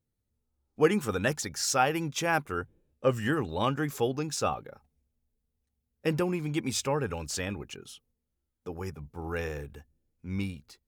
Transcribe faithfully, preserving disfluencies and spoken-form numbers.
waiting for the next exciting chapter of your laundry folding saga. And don't even get me started on sandwiches. The way the bread, meat,